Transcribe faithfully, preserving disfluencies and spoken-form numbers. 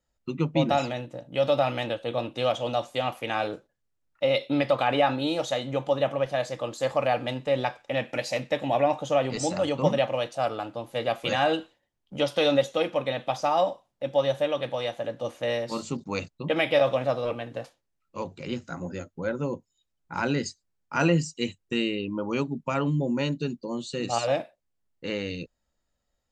¿Tú qué opinas? Totalmente, yo totalmente estoy contigo. La segunda opción al final eh, me tocaría a mí, o sea, yo podría aprovechar ese consejo realmente en, la- en el presente, como hablamos que solo hay un mundo, yo Exacto. podría aprovecharla. Entonces, ya al Pues, final, yo estoy donde estoy porque en el pasado he podido hacer lo que podía hacer. por Entonces, supuesto. yo me quedo con esa totalmente. Ok, estamos de acuerdo. Alex, Alex, este, me voy a ocupar un momento, entonces, Vale, eh,